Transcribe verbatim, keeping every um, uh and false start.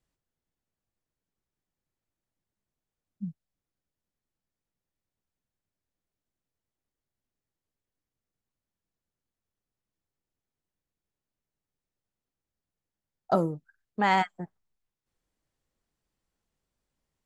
Ừ, mà